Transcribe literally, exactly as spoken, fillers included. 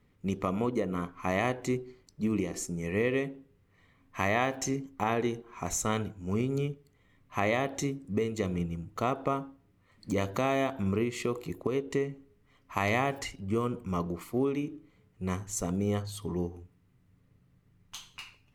ni pamoja na hayati Julius Nyerere, hayati Ali Hassan Mwinyi, hayati Benjamin Mkapa, Jakaya Mrisho Kikwete, hayati John Magufuli na Samia Suluhu.